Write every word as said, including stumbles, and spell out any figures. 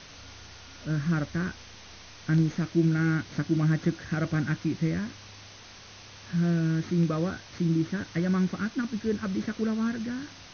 e, harta anu sakumna sakumaha ceuk harapan aki teh ya sing bawa sing bisa aya manfaatna pikeun abdi sakulawarga.